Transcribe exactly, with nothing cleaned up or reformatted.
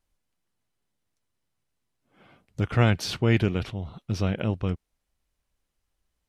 The crowd swayed a little as I elbowed.